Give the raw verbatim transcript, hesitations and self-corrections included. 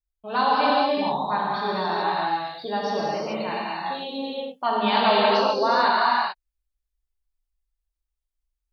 เล่าให้หมอฟังทีละทีละส่วนได้ไหมคะที่ตอนเนี้ยเรารู้สึกว่า